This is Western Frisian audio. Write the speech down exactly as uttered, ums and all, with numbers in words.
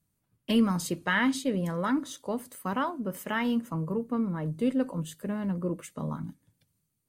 Emansipaasje wie in lang skoft foaral befrijing fan groepen mei dúdlik omskreaune groepsbelangen.